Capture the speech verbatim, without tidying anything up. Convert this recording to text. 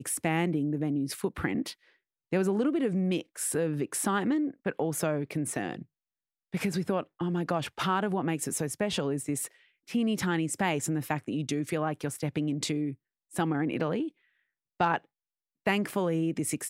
expanding the venue's footprint, there was a little bit of mix of excitement, but also concern. Because we thought, oh my gosh, part of what makes it so special is this teeny tiny space and the fact that you do feel like you're stepping into somewhere in Italy. But thankfully, this